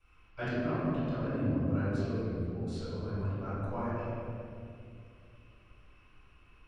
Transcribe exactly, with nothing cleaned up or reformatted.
I did not want to tell anyone what I was looking for, so I went about quietly.